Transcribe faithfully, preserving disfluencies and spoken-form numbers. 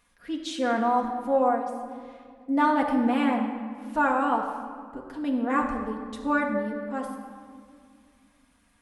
creature on all fours, not like a man, far off, but coming rapidly toward me across